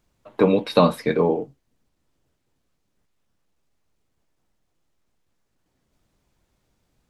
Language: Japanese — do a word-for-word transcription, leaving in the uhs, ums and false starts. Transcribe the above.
って思ってたんですけど、